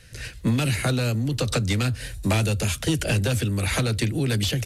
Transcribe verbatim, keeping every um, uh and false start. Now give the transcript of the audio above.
مرحلة متقدمة بعد تحقيق أهداف المرحلة الأولى بشكل